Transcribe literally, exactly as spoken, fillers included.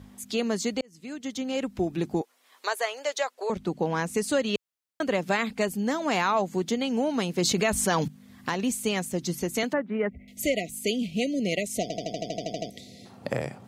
esquemas de desvio de dinheiro público. Mas ainda de acordo com a assessoria, André Vargas não é alvo de nenhuma investigação. A licença de sessenta dias será sem remuneração. É.